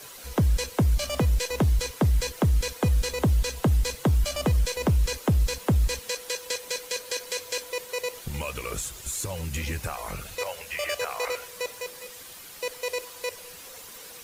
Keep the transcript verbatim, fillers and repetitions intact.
Módulos Som Digital. Som Digital.